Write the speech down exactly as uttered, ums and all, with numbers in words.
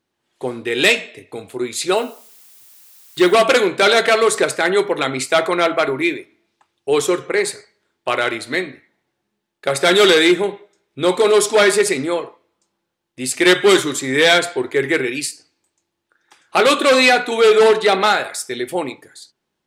con deleite, con fruición, llegó a preguntarle a Carlos Castaño por la amistad con Álvaro Uribe. Oh, sorpresa, para Arizmendi. Castaño le dijo: no conozco a ese señor, discrepo de sus ideas porque es guerrerista. Al otro día tuve dos llamadas telefónicas.